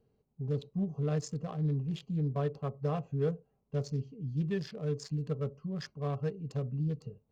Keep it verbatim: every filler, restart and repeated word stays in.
Das Buch leistete einen wichtigen Beitrag dafür, dass sich Jiddisch als Literatursprache etablierte.